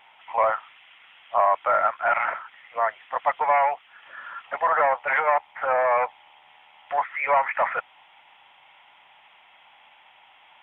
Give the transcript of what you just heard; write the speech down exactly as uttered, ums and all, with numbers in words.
tohle P M R dívání zpropagoval. Nebudu dál zdržovat, posílám štafetu.